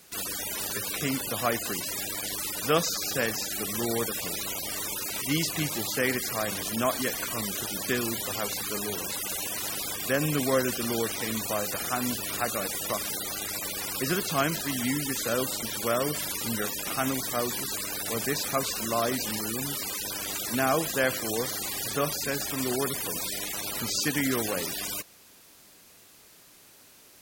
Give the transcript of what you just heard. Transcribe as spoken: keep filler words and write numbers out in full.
the king, the high priest, "Thus says the Lord of hosts, these people say the time has not yet come to rebuild the house of the Lord." Then the word of the Lord came by the hand of Haggai the prophet. "Is it a time for you yourselves to dwell in your panelled houses, while this house lies in ruins? Now, therefore, thus says the Lord of hosts, consider your ways.